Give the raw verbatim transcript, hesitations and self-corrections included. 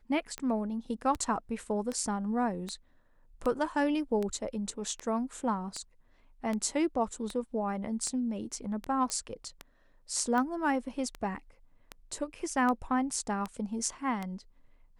Next morning he got up before the sun rose, put the holy water into a strong flask, and two bottles of wine and some meat in a basket, slung them over his back, took his alpine staff in his hand,